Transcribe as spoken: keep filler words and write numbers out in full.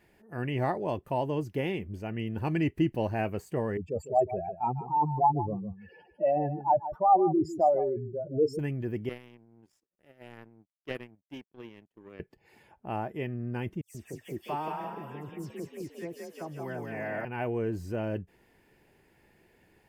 Ernie Hartwell, call those games. I mean, how many people have a story just like that? I'm, I'm one of them. And I probably started listening to the games and getting deeply into it uh, in nineteen sixty-five, nineteen sixty-six, somewhere in there. And I was uh,